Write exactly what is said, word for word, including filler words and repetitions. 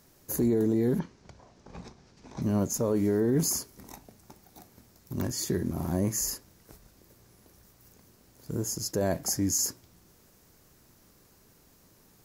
earlier. Now it's all yours. That's sure nice. So this is Daxie's